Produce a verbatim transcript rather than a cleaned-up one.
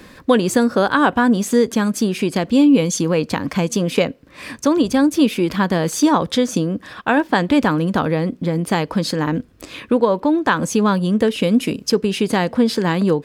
莫里森和阿尔巴尼斯将继续在边缘席位展开竞选，总理将继续他的西澳之行，而反对党领导人仍在昆士兰。如果工党希望赢得选举，就必须在昆士兰有